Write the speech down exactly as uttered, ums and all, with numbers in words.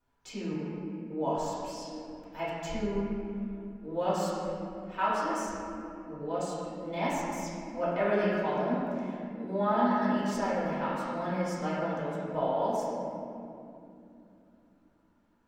two wasps. I have two wasp houses, wasp nests, whatever they call them. One on each side of the house. One is like one of those balls.